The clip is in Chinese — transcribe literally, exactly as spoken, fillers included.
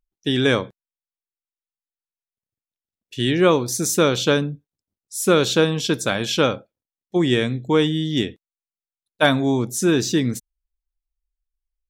第六，皮肉是色身，色身是宅舍，不言归一也。但悟自性